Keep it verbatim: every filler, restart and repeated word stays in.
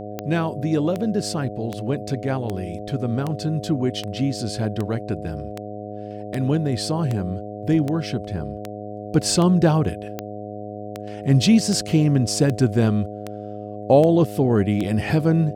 Now the eleven disciples went to Galilee, to the mountain to which Jesus had directed them. And when they saw him, they worshipped him, but some doubted. And Jesus came and said to them, "All authority in heaven